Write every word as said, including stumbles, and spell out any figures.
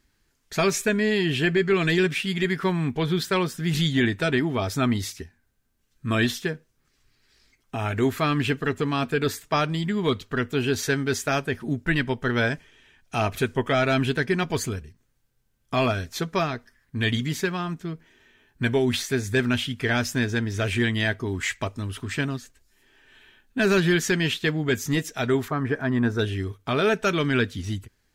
Psal jste mi, že by bylo nejlepší, kdybychom pozůstalost vyřídili tady u vás na místě. No jistě. A doufám, že proto máte dost pádný důvod, protože jsem ve státech úplně poprvé a předpokládám, že taky naposledy. Ale co pak, nelíbí se vám tu? Nebo už jste zde v naší krásné zemi zažil nějakou špatnou zkušenost? Nezažil jsem ještě vůbec nic a doufám, že ani nezažiju, ale letadlo mi letí zítra.